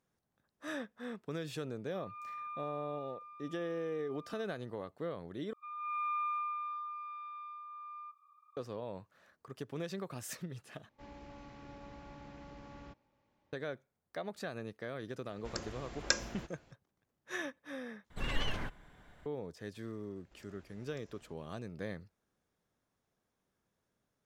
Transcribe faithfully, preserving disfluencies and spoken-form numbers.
보내주셨는데요. 어, 이게 오타는 아닌 것 같고요. 우리 서 그렇게 보내신 것 같습니다. 제가 까먹지 않으니까요. 이게 더 나은 것 같기도 하고. 또 제주 귤을 굉장히 또 좋아하는데